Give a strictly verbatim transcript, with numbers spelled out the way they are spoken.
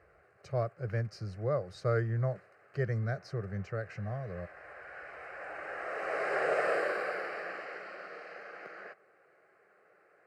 type events as well. So you're not getting that sort of interaction either.